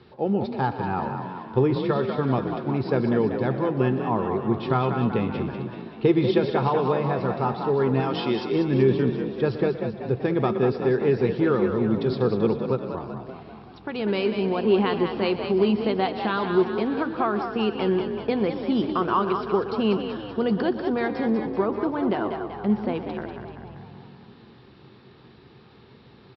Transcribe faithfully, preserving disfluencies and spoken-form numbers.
Almost half an hour. Police charged her mother, twenty-seven-year-old Deborah Lynn Ari, with child endangerment. K V's Jessica Holloway has our top story now. She is in the newsroom. Jessica, the thing about this, there is a hero who we just heard a little clip from. It's pretty amazing what he had to say. Police say that child was in her car seat and in the heat on August fourteenth when a Good Samaritan broke the window and saved her.